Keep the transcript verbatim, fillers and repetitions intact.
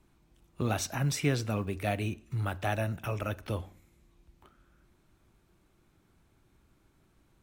Les ànsies del vicari mataren el rector.